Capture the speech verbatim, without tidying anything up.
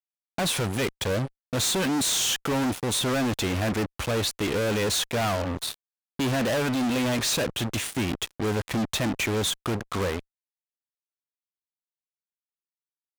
As for Victor, a certain scornful serenity had replaced the earlier scowls. He had evidently accepted defeat with a contemptuous good grace.